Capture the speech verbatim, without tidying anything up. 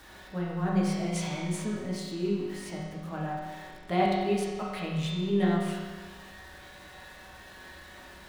When one is as handsome as you, said the collar, that is occasion enough.